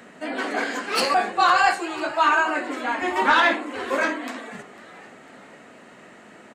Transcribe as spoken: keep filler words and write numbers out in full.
पहाड़ा सुनिए, पहाड़ा ना